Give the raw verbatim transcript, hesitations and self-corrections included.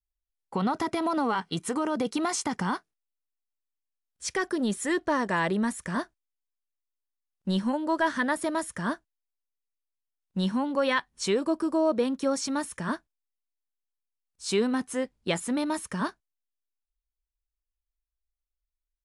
この建物はいつ頃できましたか？近くにスーパーがありますか？日本語が話せますか？日本語や中国語を勉強しますか？週末休めますか？